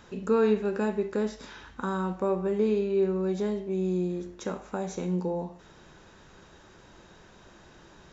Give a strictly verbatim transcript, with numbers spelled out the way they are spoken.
go with a guy because uh probably you will just be chop fast and go